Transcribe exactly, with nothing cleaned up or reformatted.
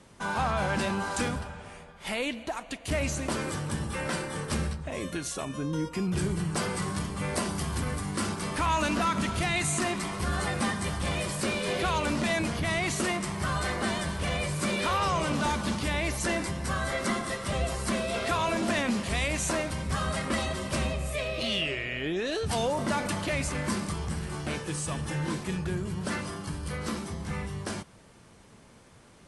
Hard into. Hey, Doctor Casey, ain't there something you can do? Calling Doctor Casey, calling Doctor Casey, calling Ben Casey, calling Ben Casey, calling Doctor Casey, calling Doctor Casey, calling Ben Casey, calling Ben Casey. Yes. Oh, Doctor Casey, ain't there something you can do?